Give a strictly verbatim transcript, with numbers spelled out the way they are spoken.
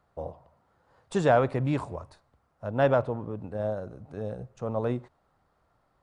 چ جاوێکە بیخوات نایباتەوە چۆنەڵی